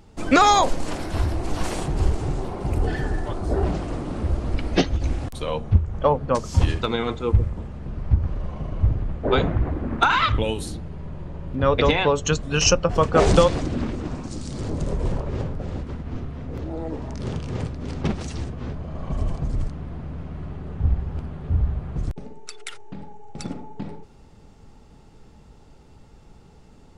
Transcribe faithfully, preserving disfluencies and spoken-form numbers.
No! So. Oh, dog. Yeah. Somebody went to open. Wait. Ah! Close. No, don't close. Just, just shut the fuck up, dog.